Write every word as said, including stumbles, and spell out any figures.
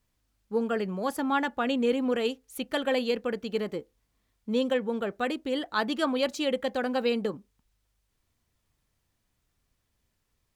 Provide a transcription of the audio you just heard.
உங்களின் மோசமான பணி நெறிமுறை சிக்கல்களை ஏற்படுத்துகிறது, நீங்கள் உங்கள் படிப்பில் அதிக முயற்சி எடுக்கத் தொடங்க வேண்டும்.